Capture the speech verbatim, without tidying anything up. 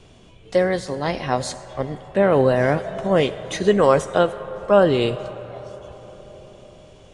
There is a lighthouse on Barrowarra Point to the north of Broulee.